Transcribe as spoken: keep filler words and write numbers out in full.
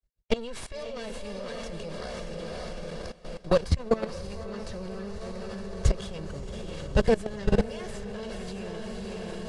and you feel like you want to give up, what two words do you want to learn? To keep going. Because in the midst of you